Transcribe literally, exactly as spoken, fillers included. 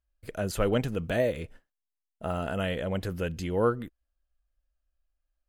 uh, so I went to the Bay, uh, and I, I went to the Dior